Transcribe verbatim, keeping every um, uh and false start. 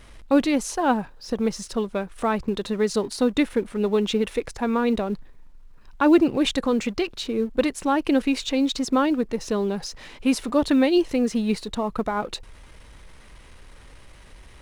"Oh dear, sir," said Missus Tulliver, frightened at a result so different from the one she had fixed her mind on. "I wouldn't wish to contradict you, but it's like enough he's changed his mind with this illness. He's forgotten many things he used to talk about."